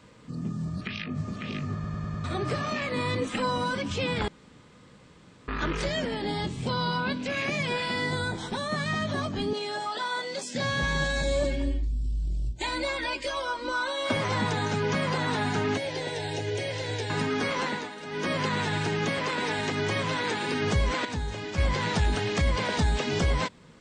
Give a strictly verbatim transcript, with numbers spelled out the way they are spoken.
I'm going in for the kill. I'm doing it for a thrill. Oh, I'm hoping you'll understand. And then I go on my